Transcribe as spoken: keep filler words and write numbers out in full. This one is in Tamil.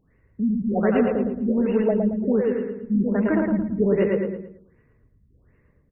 உள்ள சங்கடம்